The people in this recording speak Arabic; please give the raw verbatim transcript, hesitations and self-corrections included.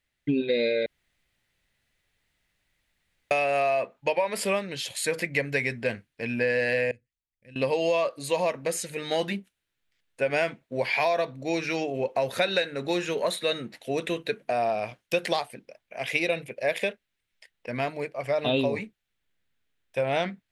بابا مثلا من الشخصيات الجامدة جدا اللي اللي هو ظهر بس في الماضي. تمام، وحارب جوجو او خلى ان جوجو اصلا قوته تبقى تطلع في ال- اخيرا في الاخر. تمام، ويبقى فعلا ايوه. قوي. تمام.